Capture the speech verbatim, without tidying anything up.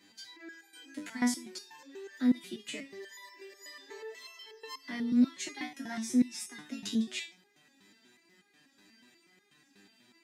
the present, and the future. I will not forget the lessons that they teach.